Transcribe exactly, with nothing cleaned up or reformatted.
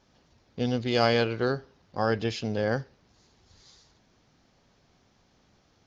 in the V I editor, our addition there.